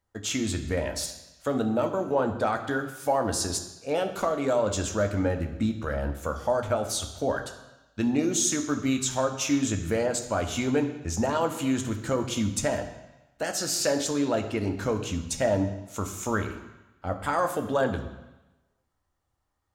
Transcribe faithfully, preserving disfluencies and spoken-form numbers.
or choose Advanced from the number one doctor, pharmacist, and cardiologist recommended beet brand for heart health support. The new Super Beets Heart Chews Advanced by Human is now infused with Co Q ten. That's essentially like getting Co Q ten for free. Our powerful blend of